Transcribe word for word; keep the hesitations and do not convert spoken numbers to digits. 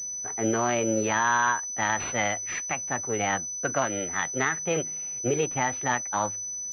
neuen Jahr, das äh, spektakulär begonnen hat. Nach dem Militärschlag auf